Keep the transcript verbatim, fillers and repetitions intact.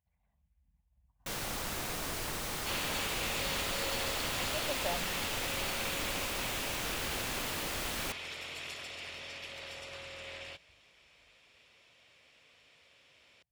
Che cos'è?